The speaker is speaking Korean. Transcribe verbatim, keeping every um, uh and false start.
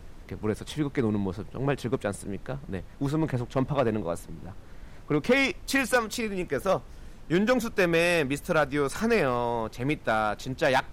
이렇게 물에서 즐겁게 노는 모습 정말 즐겁지 않습니까? 네, 웃음은 계속 전파가 되는 것 같습니다. 그리고 케이 칠삼칠이 님께서 윤정수 때문에 미스터 라디오 사네요. 재밌다. 진짜 약